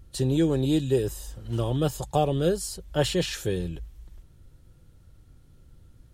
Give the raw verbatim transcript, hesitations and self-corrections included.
Tten yiwen yillet neɣ ma teqqarem-as acacfal.